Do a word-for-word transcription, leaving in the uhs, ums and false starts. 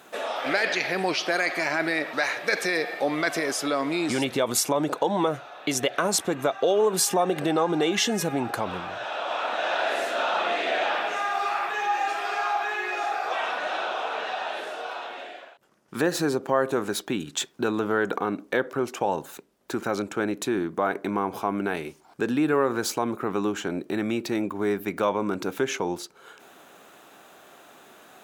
وجه مشترک همه وحدت امت اسلامی. Unity of Islamic Ummah is the aspect that all of Islamic denominations have in common. This is a part of the speech delivered on April twelfth, twenty twenty-two by Imam Khamenei, the leader of the Islamic Revolution, in a meeting with the government officials